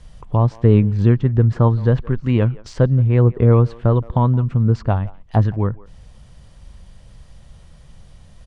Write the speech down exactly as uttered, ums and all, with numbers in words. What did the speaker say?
Whilst they exerted themselves desperately, a sudden hail of arrows fell upon them from the sky, as it were.